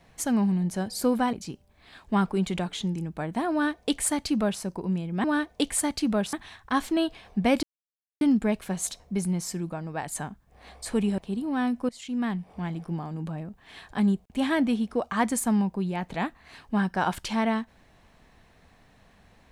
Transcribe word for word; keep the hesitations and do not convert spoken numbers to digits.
सँग हुनुहुन्छ सोभालजी। उहाँको इन्ट्रोडक्सन दिनुपर्दा उहाँ एकसाठी वर्षको उमेरमा उहाँ एकसाठी वर्ष आफ्नै बेड एन्ड ब्रेकफास्ट बिजनेस सुरु गर्नुभएको छ। छोरीखेरि उहाँको श्रीमान उहाँले गुमाउनु भयो अनि त्यहाँदेखिको आजसम्मको यात्रा उहाँका अप्ठ्यारा